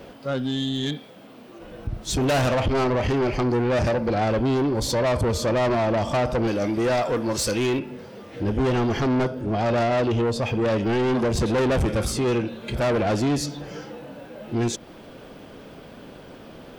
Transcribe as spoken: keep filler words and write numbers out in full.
بسم الله الرحمن الرحيم. الحمد لله رب العالمين، والصلاة والسلام على خاتم الأنبياء والمرسلين نبينا محمد وعلى آله وصحبه أجمعين. درس الليلة في تفسير الكتاب العزيز من